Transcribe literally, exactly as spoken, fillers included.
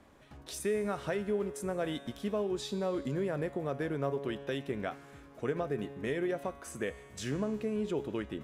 規制が廃業につながり行き場を失う犬や猫が出るなどといった意見がこれまでにメールやファックスでじゅうまんけん以上届いています。